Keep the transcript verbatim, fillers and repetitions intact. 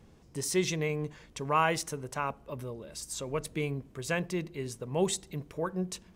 decisioning to rise to the top of the list. So what's being presented is the most important